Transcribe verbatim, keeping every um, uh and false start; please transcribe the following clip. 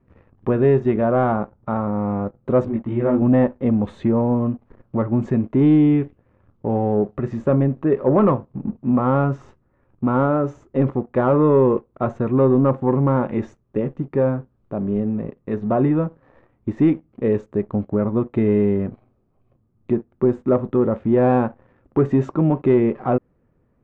puedes llegar a, a transmitir alguna emoción o algún sentir, o precisamente, o bueno, más, más enfocado a hacerlo de una forma estética, también eh, es válida. Y sí, este, concuerdo que, que pues la fotografía, pues sí es como que al-